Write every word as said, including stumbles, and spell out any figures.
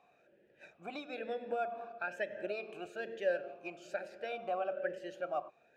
Will he be remembered as a great researcher in sustained development system of